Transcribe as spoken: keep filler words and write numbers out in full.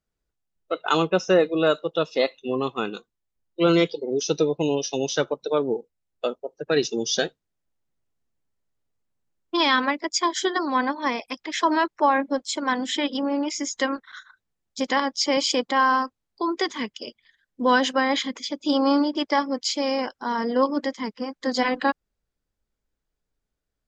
But আমার কাছে এগুলো এতটা ফ্যাক্ট মনে হয় না। এগুলো নিয়ে কি ভবিষ্যতে কখনো সমস্যা করতে পারবো বা করতে পারি সমস্যায়? হ্যাঁ, আমার কাছে আসলে মনে হয় একটা সময় পর হচ্ছে মানুষের ইমিউনি সিস্টেম যেটা হচ্ছে সেটা কমতে থাকে। বয়স বাড়ার সাথে সাথে ইমিউনিটিটা হচ্ছে আহ লো হতে থাকে, তো যার